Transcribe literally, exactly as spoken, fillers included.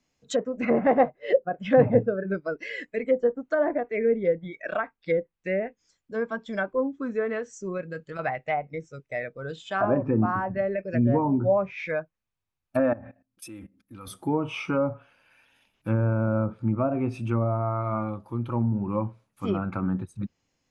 C'è tut partiamo da questo presupposto, perché c'è tutta la categoria di racchette dove faccio una confusione assurda. Cioè, vabbè, tennis, ok, lo Vabbè, conosciamo, ten- padel, cosa ping c'è? pong. Squash. Eh, sì, lo squash, eh, mi pare che si gioca contro un muro, Sì, fondamentalmente. Sì.